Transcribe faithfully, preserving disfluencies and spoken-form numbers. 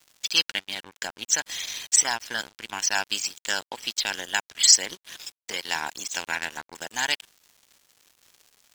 Premierul Găviță se află în prima sa vizită oficială la Bruxelles, de la instaurarea la guvernare.